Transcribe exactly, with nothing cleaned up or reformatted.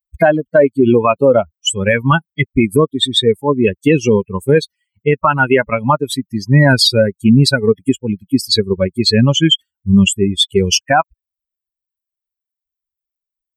επτά λεπτά η κιλοβατόρα στο ρεύμα, επιδότηση σε εφόδια και ζωοτροφές, επαναδιαπραγμάτευση της νέας κοινής αγροτικής πολιτικής της Ευρωπαϊκής Ένωσης, γνωστής και ως ΚΑΠ,